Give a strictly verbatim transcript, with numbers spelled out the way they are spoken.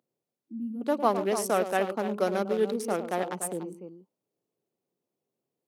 বিগত কংগ্ৰেছ চৰকাৰখন গণবিৰোধী চৰকাৰ আছিল।